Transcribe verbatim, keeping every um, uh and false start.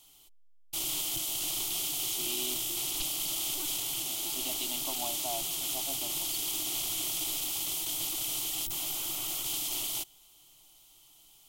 Sí, sí que tienen como esas, esas reservas.